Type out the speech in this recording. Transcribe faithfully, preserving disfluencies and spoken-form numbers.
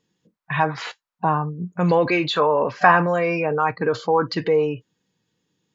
have um, a mortgage or family and I could afford to be